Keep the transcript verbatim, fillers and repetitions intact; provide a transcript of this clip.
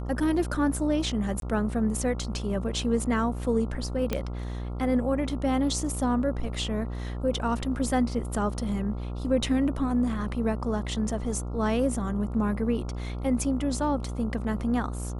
A kind of consolation had sprung from the certainty of which he was now fully persuaded, and in order to banish the sombre picture which often presented itself to him, he returned upon the happy recollections of his liaison with Marguerite, and seemed resolved to think of nothing else.